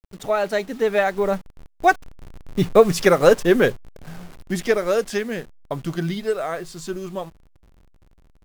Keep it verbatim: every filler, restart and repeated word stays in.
Så tror jeg altså ikke, det er det værd, gutter. What? Jo, vi skal da redde Timme. Vi skal da redde Timme. Om du kan lide det eller ej, så ser det ud som om,